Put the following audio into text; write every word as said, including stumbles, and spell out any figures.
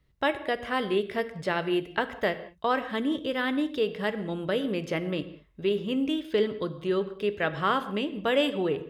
पटकथा लेखक जावेद अख्तर और हनी ईरानी के घर मुंबई में जन्मे, वे हिंदी फिल्म उद्योग के प्रभाव में बड़े हुए।